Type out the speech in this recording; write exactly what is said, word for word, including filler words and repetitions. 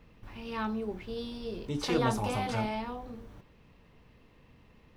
พยายามอยู่พี่นี่เชื่อมาสองสามครั้งแล้ว